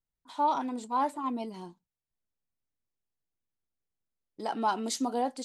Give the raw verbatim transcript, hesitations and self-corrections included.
ها انا مش بعرف اعملها. لا، ما مش ما جربتش